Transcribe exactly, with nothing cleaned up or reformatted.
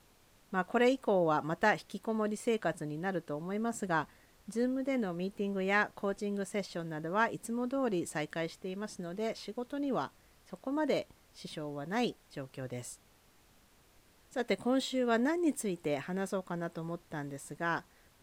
まあ、これ以降はまた引きこもり生活になると思いますが、Zoom でのミーティングやコーチングセッションなどはいつも通り再開していますので、仕事にはそこまで支障はない状況です。さて、今週は何について話そうかなと思ったんですが、